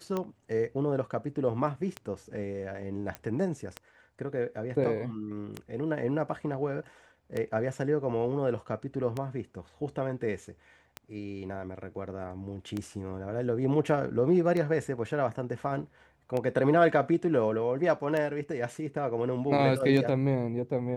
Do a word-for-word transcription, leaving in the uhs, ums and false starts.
eh, uno de los capítulos más vistos eh, en las tendencias. Creo que había Sí. estado mm, en una, en una página web, eh, había salido como uno de los capítulos más vistos, justamente ese. Y nada, me recuerda muchísimo. La verdad, lo vi mucha, lo vi varias veces, pues yo era bastante fan. Como que terminaba el capítulo, lo volvía a poner, ¿viste? Y así estaba como en un bucle No, es todo el que yo día. también, yo también.